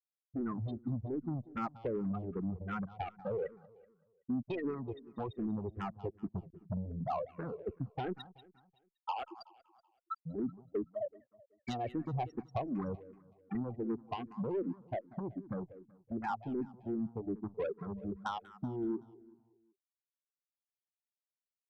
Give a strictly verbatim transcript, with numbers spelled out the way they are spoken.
You know, he's, he's making top player money, but he's not a top player. You can't really just force him into the top six because it's a ten million dollars show. It's his time. And I think it has to come with some of the responsibility set too, because you have to make room for Lucas Blake, and you have to